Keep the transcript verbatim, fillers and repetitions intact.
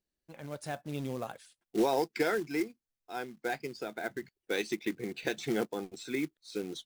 and what's happening in your life? Well, currently I'm back in South Africa. Basically been catching up on sleep since